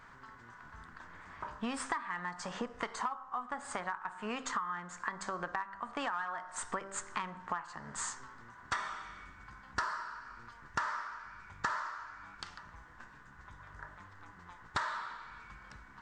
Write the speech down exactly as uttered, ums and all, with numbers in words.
Use the hammer to hit the top of the setter a few times until the back of the eyelet splits and flattens.